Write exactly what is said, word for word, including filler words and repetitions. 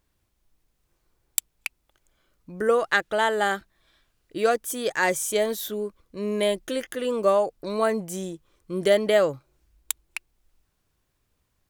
Blo aklala yoti asiensu nen kliklingo mondi ndendeo.